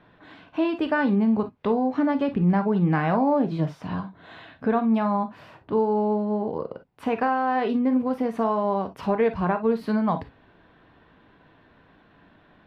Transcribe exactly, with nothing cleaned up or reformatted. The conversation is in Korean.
헤이디가 있는 곳도 환하게 빛나고 있나요? 해주셨어요. 그럼요. 또 제가 있는 곳에서 저를 바라볼 수는 없